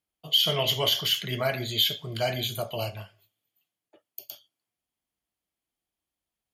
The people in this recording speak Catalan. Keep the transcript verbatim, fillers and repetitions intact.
Són els boscos primaris i secundaris de plana.